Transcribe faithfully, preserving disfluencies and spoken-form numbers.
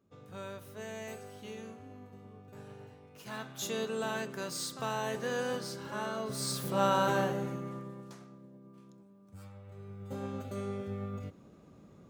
Perfect hue, captured like a spider's housefly.